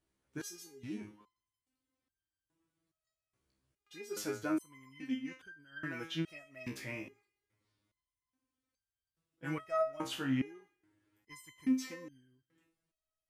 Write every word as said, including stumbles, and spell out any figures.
This isn't you. Jesus has done something in you that you couldn't earn and that you can't maintain. And what God wants for you is to continue